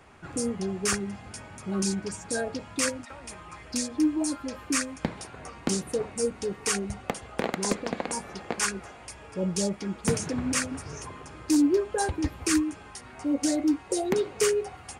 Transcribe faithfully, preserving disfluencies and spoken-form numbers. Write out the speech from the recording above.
feel the rain coming to start again? Do you ever feel it's a paper thin, like a house of cards, one row from kiss and names? Do you ever feel already buried deep